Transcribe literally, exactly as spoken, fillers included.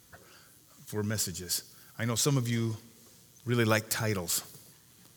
for messages. I know some of you really like titles.